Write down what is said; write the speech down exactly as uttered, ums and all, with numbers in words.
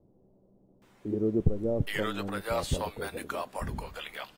ఈరోజు ప్రజాస్వామ్యాన్ని కాపాడుకోగలిగాం.